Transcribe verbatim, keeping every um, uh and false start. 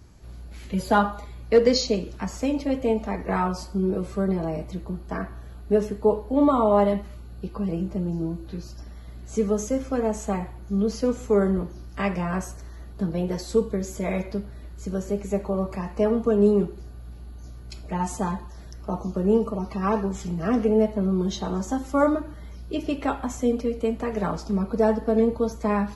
Pessoal, eu deixei a cento e oitenta graus no meu forno elétrico, tá? O meu ficou uma hora e quarenta minutos. Se você for assar no seu forno a gás, também dá super certo. Se você quiser colocar até um paninho para assar, coloca um paninho, coloca água, vinagre, né, para não manchar a nossa forma, e fica a cento e oitenta graus. Tomar cuidado para não encostar